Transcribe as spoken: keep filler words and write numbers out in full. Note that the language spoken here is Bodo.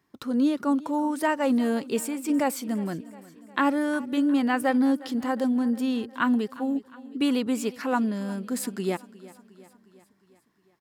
गथ'नि एकाउन्टखौ जागायनो एसे जिंगा सिदोंमोन आरो बेंक मेनेजारनो खिन्थादोंमोन दि आं बेखौ बेले बेजे खालामनो गोसो गैया।